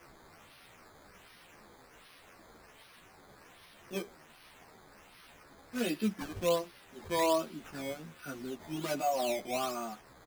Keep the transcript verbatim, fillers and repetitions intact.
对，对，就比如说，你说以前肯德基、麦当劳，哇，